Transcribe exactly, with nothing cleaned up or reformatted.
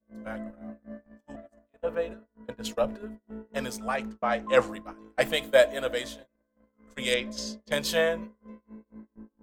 background, who is innovative and disruptive and is liked by everybody. I think that innovation creates tension,